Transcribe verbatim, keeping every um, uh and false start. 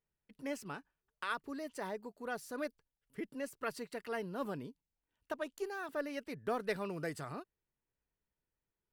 फिटनेसमा आफूले चाहेको कुरा समेत फिटनेस प्रशिक्षकलाई नभनी तपाईँ किन आफैलाई यति डर देखाउनु हुँदैछ, हँ?